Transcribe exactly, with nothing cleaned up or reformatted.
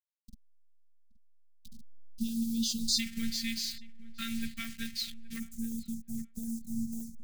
The animation sequences and the puppets were